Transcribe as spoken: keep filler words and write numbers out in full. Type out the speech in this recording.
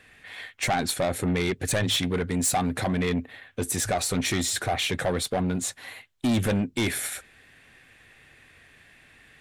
transfer for me. It potentially would have been Son coming in, as discussed on Tuesday's Clash of Correspondence, even if